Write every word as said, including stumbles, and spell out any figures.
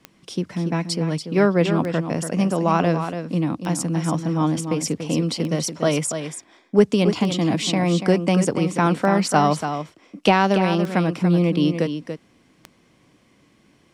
keep coming keep back coming to back like to your like original, your original purpose. purpose. I think a lot of, of, you know, you know us in the health and wellness space who came to this place, place with the intention of sharing good things that we found for ourselves, gathering from a community good